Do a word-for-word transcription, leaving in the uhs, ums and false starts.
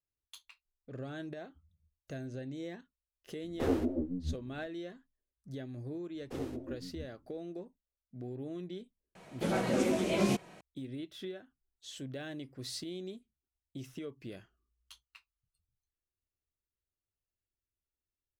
Rwanda, Tanzania, Kenya, Somalia, Jamhuri ya Kidemokrasia ya Kongo, Burundi, Eritrea, Sudani Kusini, Ethiopia.